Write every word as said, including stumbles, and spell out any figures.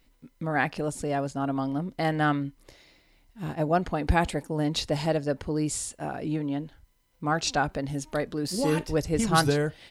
miraculously, I was not among them. And um, uh, at one point, Patrick Lynch, the head of the police uh, union, marched up in his bright blue suit what? with his he was honcho. There?